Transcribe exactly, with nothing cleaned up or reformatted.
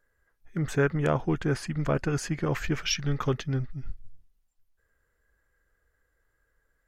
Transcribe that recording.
Im selben Jahr holte er sieben weitere Siege auf vier verschiedenen Kontinenten.